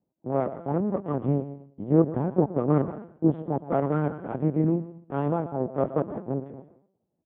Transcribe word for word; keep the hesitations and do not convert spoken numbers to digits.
र अन्नअघि योद्धाको कमान उसमा तरबार हालिदिनु आमाको कर्तव्य हुन्थ्यो।